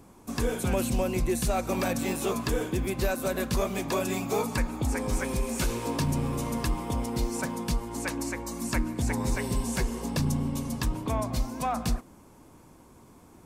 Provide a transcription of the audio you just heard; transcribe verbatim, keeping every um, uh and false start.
Too much money, they sag on my jeans up. Baby, that's why they call me Bolingo. Sick, sick, sick, sick, sick, sick, sick, sick, sick, sick, sick. Go,